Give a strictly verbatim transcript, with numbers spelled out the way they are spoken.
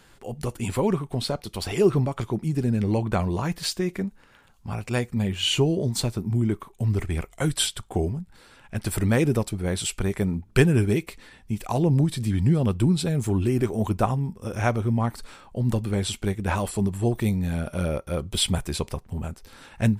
op dat eenvoudige concept. Het was heel gemakkelijk om iedereen in een lockdown light te steken. Maar het lijkt mij zo ontzettend moeilijk om er weer uit te komen. En te vermijden dat we bij wijze van spreken binnen de week niet alle moeite die we nu aan het doen zijn volledig ongedaan uh, hebben gemaakt. Omdat bij wijze van spreken de helft van de bevolking uh, uh, besmet is op dat moment. En